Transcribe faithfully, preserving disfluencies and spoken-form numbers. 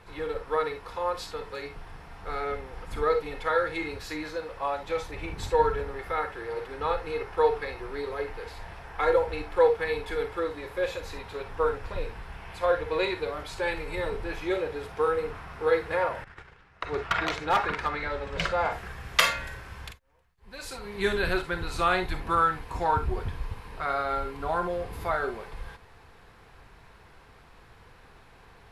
unit running constantly um, throughout the entire heating season on just the heat stored in the refractory. I do not need a propane to relight this. I don't need propane to improve the efficiency to burn clean. It's hard to believe that I'm standing here that this unit is burning right now with there's nothing coming out of the stack. This unit has been designed to burn cordwood, uh, normal firewood.